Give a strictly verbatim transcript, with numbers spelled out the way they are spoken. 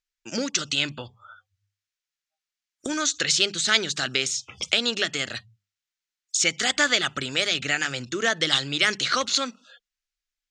mucho tiempo. Unos trescientos años tal vez, en Inglaterra. Se trata de la primera y gran aventura del almirante Hobson